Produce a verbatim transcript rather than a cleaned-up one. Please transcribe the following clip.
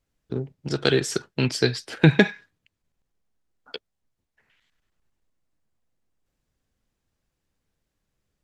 Desapareça, como disseste.